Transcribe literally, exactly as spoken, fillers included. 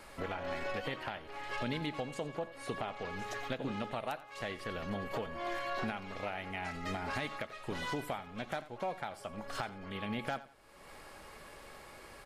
เวลาในประเทศไทยวันนี้มีผมทรงพจน์สุภาผลและคุณนพรัตน์ชัยเฉลิมมงคลนำรายงานมาให้กับคุณผู้ฟังนะครับหัวข้อข่าวสำคัญมีดังนี้ครับ